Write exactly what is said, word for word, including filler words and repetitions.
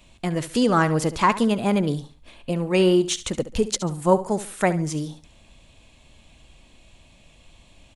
and the feline was attacking an enemy, enraged to the pitch of vocal frenzy.